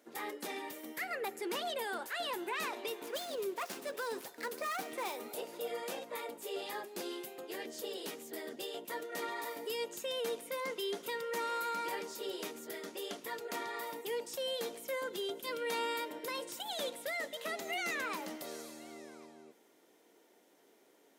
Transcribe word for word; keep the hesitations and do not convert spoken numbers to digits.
I'm a tomato, I am red between vegetables and planted. If you eat plenty of me, your cheeks will become red. Your cheeks will become red. Your cheeks will become red. Your cheeks will become red. My cheeks will become red.